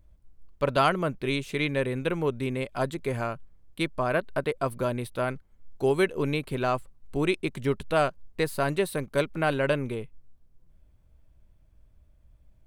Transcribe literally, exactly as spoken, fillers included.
ਪ੍ਰਧਾਨ ਮੰਤਰੀ, ਸ਼੍ਰੀ ਨਰੇਂਦਰ ਮੋਦੀ ਨੇ ਅੱਜ ਕਿਹਾ ਕਿ ਭਾਰਤ ਅਤੇ ਅਫ਼ਗ਼ਾਨਿਸਤਾਨ ਕੋਵਿਡ ਉੱਨੀ ਖ਼ਿਲਾਫ਼ ਪੂਰੀ ਇਕਜੁੱਟਤਾ ਤੇ ਸਾਂਝੇ ਸੰਕਲਪ ਨਾਲ ਲੜਨਗੇ।